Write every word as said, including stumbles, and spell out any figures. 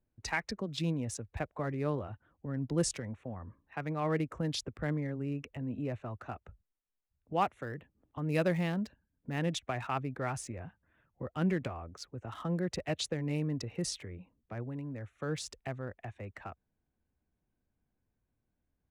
The tactical genius of Pep Guardiola were in blistering form, having already clinched the Premier League and the E F L Cup. Watford, on the other hand, managed by Javi Gracia, were underdogs with a hunger to etch their name into history by winning their first ever F A Cup.